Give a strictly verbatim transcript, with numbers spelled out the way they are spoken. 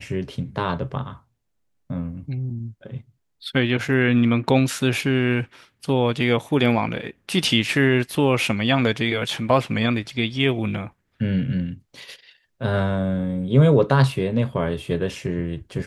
是挺大的吧。嗯，嗯，对。所以就是你们公司是做这个互联网的，具体是做什么样的这个承包什么样的这个业务呢？嗯嗯嗯，因为我大学那会儿学的是就